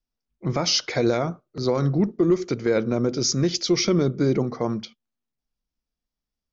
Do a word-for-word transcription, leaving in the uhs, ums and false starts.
Waschkeller sollen gut belüftet werden, damit es nicht zur Schimmelbildung kommt.